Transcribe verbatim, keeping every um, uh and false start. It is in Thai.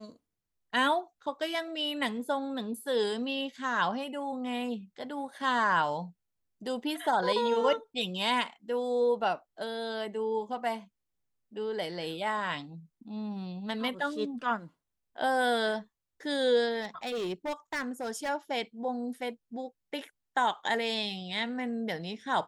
เอ้าเขาก็ยังมีหนังทรงหนังสือมีข่าวให้ดูไงก็ดูข่าวดูพี่สรยุทธอย่างเงี้ยดูแบบเออดูเข้าไปดูหลายๆอย่างอืมมันขอไม่ต้องคิดก่อนเออคือไอ้พวกตามโซเชียลเฟซบุ๊กเฟซบุ๊กติ๊กตอกอะไรอย่างเงี้ยมันเดี๋ยวนี้ข่าว